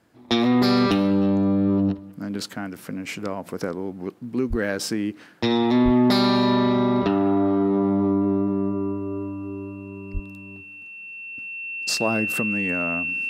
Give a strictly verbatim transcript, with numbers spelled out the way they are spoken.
And just kind of finish it off with that little bluegrassy. Slide from the uh,